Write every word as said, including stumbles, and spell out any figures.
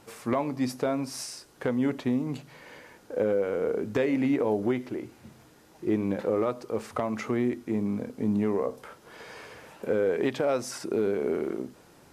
long distance commuting uh, daily or weekly in a lot of countries in, in Europe. Uh, it has uh,